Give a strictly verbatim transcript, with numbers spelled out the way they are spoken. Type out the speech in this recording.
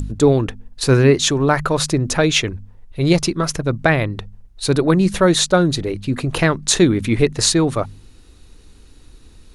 adorned so that it shall lack ostentation, and yet it must have a band, so that when you throw stones at it you can count two if you hit the silver.